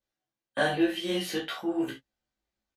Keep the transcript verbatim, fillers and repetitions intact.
Un levier se trouve